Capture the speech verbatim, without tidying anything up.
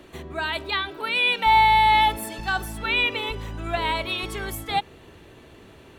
Bright young women sick of swimming, ready to stay.